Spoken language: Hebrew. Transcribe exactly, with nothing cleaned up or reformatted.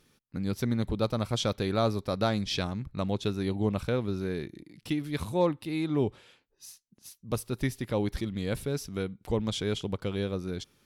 אני יוצא מנקודת הנחה שהתהילה הזאת עדיין שם, למרות שזה ארגון אחר, וזה כביכול, כאילו, בסטטיסטיקה הוא התחיל מ-אפס, וכל מה שיש לו בקריירה זה